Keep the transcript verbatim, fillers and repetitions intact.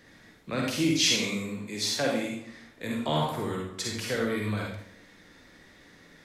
My keychain is heavy and awkward to carry in my